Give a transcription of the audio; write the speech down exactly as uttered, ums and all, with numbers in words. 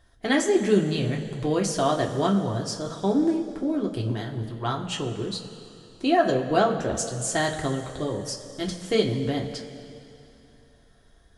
And as they drew near, the boy saw that one was a homely, poor-looking man with round shoulders, the other well-dressed in sad-colored clothes, and thin and bent.